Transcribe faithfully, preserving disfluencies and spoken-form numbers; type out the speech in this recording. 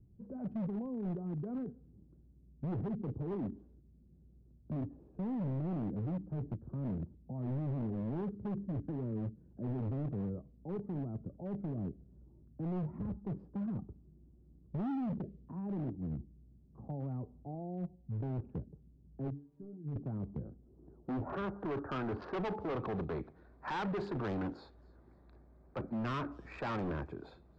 Statutes alone, goddammit. You hate the police. I mean, so many of these types of comments are using the worst case scenario as an example. Ultra-left or ultra-right. And they have to stop. We need to adamantly call out all bullshit as soon as it's out there. We have to return to civil political debate, have disagreements, but not shouting matches.